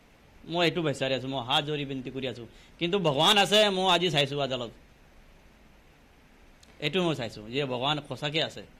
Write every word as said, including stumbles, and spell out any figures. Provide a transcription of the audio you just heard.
মই এইটো বিচাৰি আছোঁ মই হাত জৰি বিনতি কৰি আছোঁ কিন্তু ভগৱান আছে মই আজি চাইছোঁ আদালত এইটো মই চাইছোঁ যে ভগৱান সঁচাকৈ আছে